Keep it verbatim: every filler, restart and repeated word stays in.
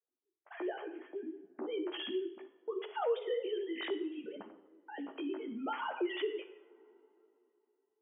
Pflanzen, Menschen und außerirdische Leben, an denen magische